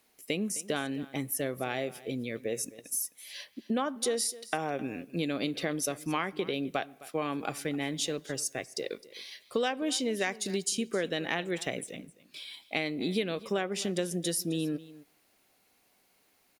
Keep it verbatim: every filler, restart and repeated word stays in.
things done and survive in your business. Not just, um, you know, in terms of marketing, but from a financial perspective. Collaboration is actually cheaper than advertising. And, you know, collaboration doesn't just mean